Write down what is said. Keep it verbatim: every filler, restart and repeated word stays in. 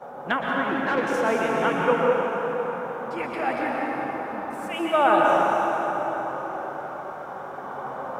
Not pretty, not exciting, not joking. Dear God, you're... save us!